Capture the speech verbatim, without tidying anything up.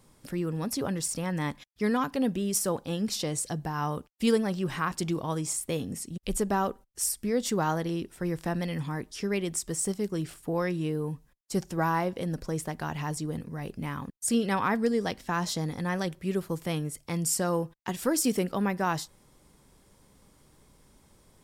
for you. And once you understand that, you're not going to be so anxious about feeling like you have to do all these things. It's about spirituality for your feminine heart, curated specifically for you to thrive in the place that God has you in right now. See, now I really like fashion and I like beautiful things. And so at first you think, oh my gosh,